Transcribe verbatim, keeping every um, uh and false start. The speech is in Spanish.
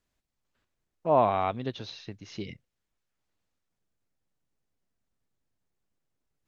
Oh, mil ochocientos sesenta y siete.